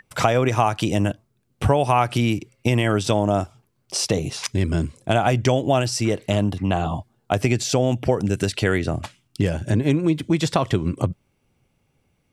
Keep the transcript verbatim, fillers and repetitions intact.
Coyote hockey and pro hockey in Arizona stays. Amen. And I don't want to see it end now. I think it's so important that this carries on. Yeah, and, and we we just talked to